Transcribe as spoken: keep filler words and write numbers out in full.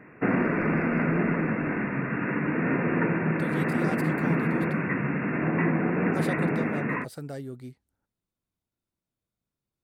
تو یہ تھی آج کی کہانی دوستوں، آشا کرتا ہوں آپ کو پسند آئی ہوگی۔